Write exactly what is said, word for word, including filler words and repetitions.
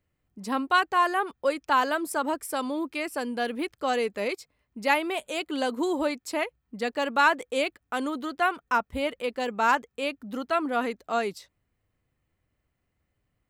झम्पा तालम ओहि तालमसभक समूहकेँ सन्दर्भित करैत अछि जाहिमे एक लघु होइत छै जकर बाद एक अनुद्रुतम आ फेर एकर बाद एक द्रुतम रहैत अछि।